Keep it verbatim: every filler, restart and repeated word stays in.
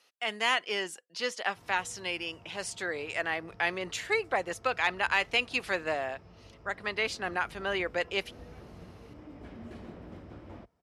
And that is just a fascinating history, and I'm I'm intrigued by this book. I'm not. I thank you for the recommendation. I'm not familiar, but if